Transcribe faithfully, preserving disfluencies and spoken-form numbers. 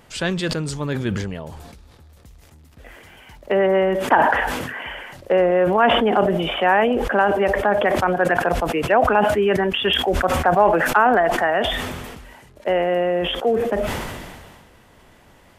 Wszędzie ten dzwonek wybrzmiał. Yy, tak. Yy, właśnie od dzisiaj, klas, jak, tak jak pan redaktor powiedział, klasy jeden trzy szkół podstawowych, ale też yy, szkół specjalnych